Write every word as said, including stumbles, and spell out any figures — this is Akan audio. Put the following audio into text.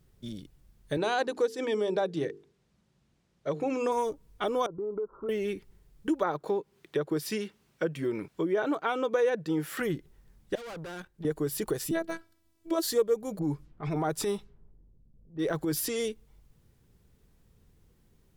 yi. Ɛna de kosi memenda deɛ ahum no ano adon bɛfiri du baako deɛ kosi aduonu. Owia no ano bɛyɛ den firi yawada deɛ kosi kwasiada. Bosuo bɛgugu ahomaten de akosi